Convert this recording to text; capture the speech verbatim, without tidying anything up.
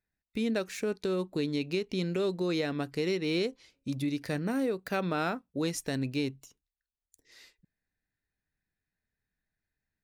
Pinda kushoto kwenye geti ndogo ya Makerere ijulikanayo kama Western Gate.